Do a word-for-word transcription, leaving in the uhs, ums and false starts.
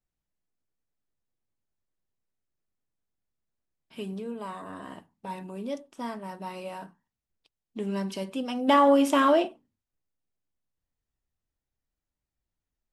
Hình như là bài mới nhất ra là bài à, đừng làm trái tim anh đau hay sao ấy.